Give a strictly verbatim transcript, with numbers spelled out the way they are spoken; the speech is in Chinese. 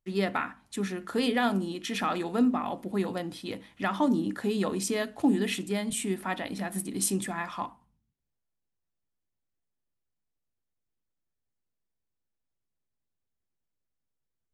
职业吧，就是可以让你至少有温饱，不会有问题，然后你可以有一些空余的时间去发展一下自己的兴趣爱好。